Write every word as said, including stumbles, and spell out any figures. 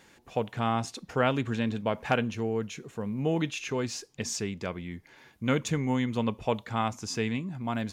podcast, proudly presented by Pat and George from Mortgage Choice S C W. No Tim Williams on the podcast this evening. My name's